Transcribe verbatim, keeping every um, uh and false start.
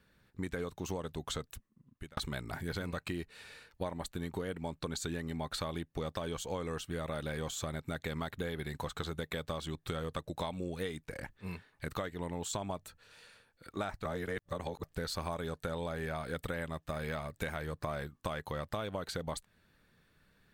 miten jotkut suoritukset pitäisi mennä. Ja sen takia varmasti niin kuin Edmontonissa jengi maksaa lippuja, tai jos Oilers vierailee jossain, että näkee McDavidin, koska se tekee taas juttuja, joita kukaan muu ei tee. Mm. Että kaikilla on ollut samat lähtöaireet hokotteessa harjoitella ja, ja treenata ja tehdä jotain taikoja, tai vaikka Sebastian